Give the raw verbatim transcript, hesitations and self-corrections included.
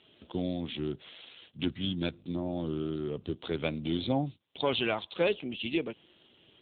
conge depuis maintenant euh, à peu près vingt-deux ans. Proche de la retraite, je me suis dit, bah,